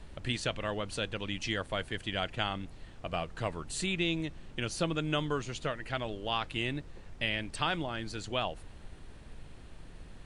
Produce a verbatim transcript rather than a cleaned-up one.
a piece up on our website, W G R five fifty dot com, about covered seating. You know, some of the numbers are starting to kind of lock in, and timelines as well.